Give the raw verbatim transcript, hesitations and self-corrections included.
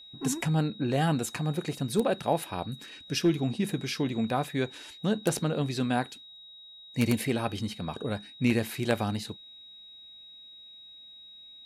Das mhm. kann man lernen, das kann man wirklich dann so weit drauf haben. Beschuldigung hierfür, Beschuldigung dafür, ne, dass man irgendwie so merkt, nee, den Fehler habe ich nicht gemacht oder nee, der Fehler war nicht so.